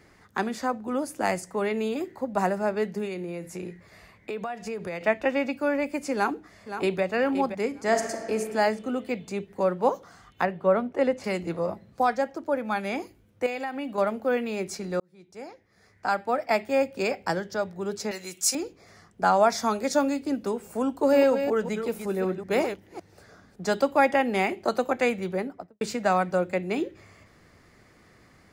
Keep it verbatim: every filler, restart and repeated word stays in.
আমি সবগুলো স্লাইস করে নিয়ে খুব ভালোভাবে ধুয়ে নিয়েছি। এবার যে ব্যাটারটা রেডি করে রেখেছিলাম এই ব্যাটারের মধ্যে জাস্ট এই স্লাইসগুলোকে ডিপ করব আর গরম তেলে ছেড়ে দিব। পর্যাপ্ত পরিমাণে তেল আমি গরম করে নিয়েছি লো হিটে। তারপর একে একে আলুর চপগুলো ছেড়ে দিচ্ছি। দেওয়ার সঙ্গে সঙ্গে কিন্তু ফুলকো হয়ে উপরের দিকে ফুলে উঠবে। যত কয়টা নেয় তত কটাই দিবেন, অত বেশি দেওয়ার দরকার নেই।